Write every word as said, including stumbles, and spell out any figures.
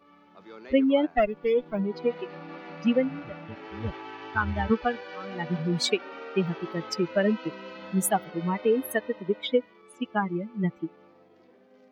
Premier પેરિફે કહે છે કે જીવનની દરેક કિંમત કામદારો પર ભાર લાગી રહી છે તે હકીકત છે, પરંતુ મુસાફરો માટે સતત વિક્ષેપ સ્વીકાર્ય નથી.